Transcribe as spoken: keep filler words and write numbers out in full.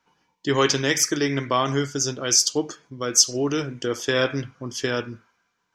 Die heute nächstgelegenen Bahnhöfe sind Eystrup, Walsrode, Dörverden und Verden.